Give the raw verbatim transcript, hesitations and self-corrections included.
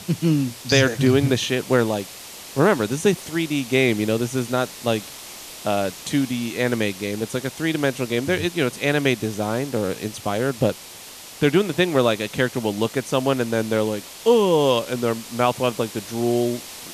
they're doing the shit where, like, remember, this is a three D game. You know, this is not like a two D anime game. It's like a three-dimensional game. They're, it, you know, it's anime designed or inspired, but they're doing the thing where, like, a character will look at someone and then they're like, oh, and their mouth will have, like, the drool